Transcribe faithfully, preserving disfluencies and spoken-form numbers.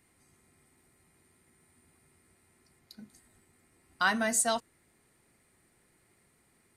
I myself